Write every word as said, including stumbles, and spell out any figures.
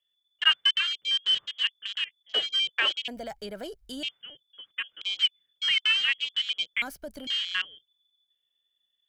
వందల ఇరవై ఈ ఆసుపత్రులు